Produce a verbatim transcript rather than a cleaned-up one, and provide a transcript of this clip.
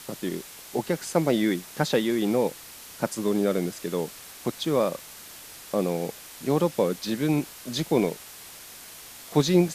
なんていう、お客様優位、他者優位の活動になるんですけど、こっちはあのヨーロッパは自分自己の個人